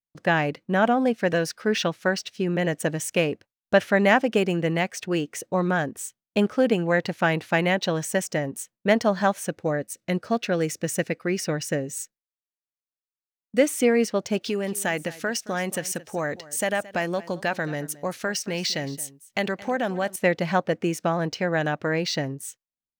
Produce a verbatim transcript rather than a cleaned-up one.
guide not only for those crucial first few minutes of escape, but for navigating the next weeks or months, including where to find financial assistance, mental health supports, and culturally specific resources. This series will take you inside the first lines of support set up by local governments or First Nations, and report on what's there to help at these volunteer-run operations.